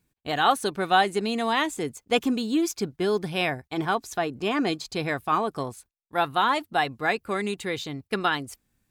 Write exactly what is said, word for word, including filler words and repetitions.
It also provides amino acids that can be used to build hair and helps fight damage to hair follicles. Revive by Brightcore Nutrition combines